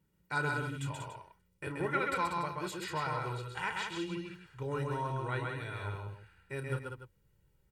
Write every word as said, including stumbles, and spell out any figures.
out of Utah. And we're going to talk about this trial that is actually going on right now. And the,